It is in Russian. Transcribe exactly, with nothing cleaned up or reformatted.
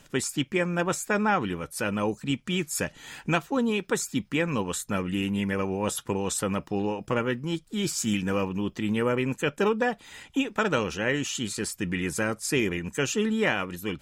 постепенно восстанавливаться, она укрепится на фоне постепенного восстановления мирового спроса на полупроводники, сильного внутреннего рынка труда и продолжающейся стабилизации рынка жилья, в результате